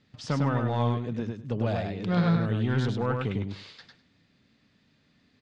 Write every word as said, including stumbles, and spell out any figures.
somewhere along the, the way, uh-huh. in our years of working,